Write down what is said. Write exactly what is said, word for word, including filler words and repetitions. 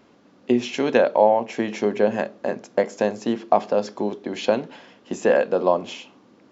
it's true that all three children had an extensive after school tuition he said at the launch